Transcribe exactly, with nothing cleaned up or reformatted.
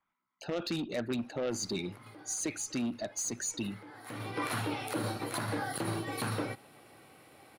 thirty every Thursday, sixty at sixty.